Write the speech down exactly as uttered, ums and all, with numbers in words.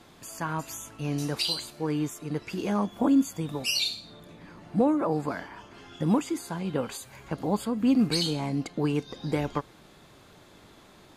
Subs in the first place in the P L points table. Moreover, the Merseysiders have also been brilliant with their performance.